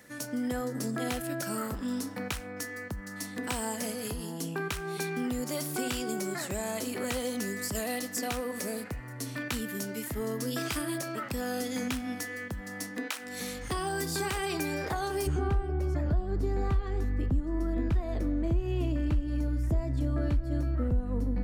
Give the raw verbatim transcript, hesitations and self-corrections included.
no will never come. I knew the feeling was right when you said it's over, even before we had begun. I was trying to love you hard, cause I loved you lies, but you wouldn't let me. You said you were too broke.